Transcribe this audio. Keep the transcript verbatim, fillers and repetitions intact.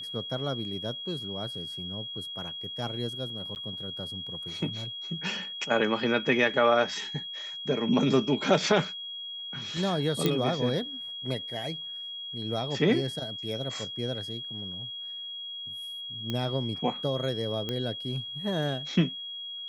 explotar la habilidad, pues lo haces. Si no, pues ¿para qué te arriesgas? Mejor contratas un profesional. Claro, imagínate que acabas derrumbando tu casa. No, yo sí lo, lo hago, sea. ¿eh? Me cae. Y lo hago ¿Sí? pieza, piedra por piedra, así como no. Me hago mi wow. torre de Babel aquí.